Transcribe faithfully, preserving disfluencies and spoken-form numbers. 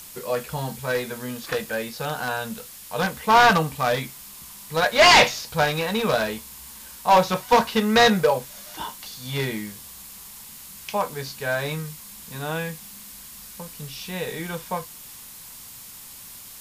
I can't play the RuneScape beta, and I don't plan on play, play yes, playing it anyway. Oh, it's a fucking member. Oh, fuck you. Fuck this game, you know. Fucking shit. Who the fuck?